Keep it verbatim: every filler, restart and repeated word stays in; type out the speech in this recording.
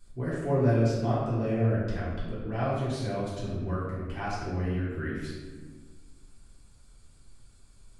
Wherefore let us not delay our attempt, but rouse yourselves to the work and cast away your griefs.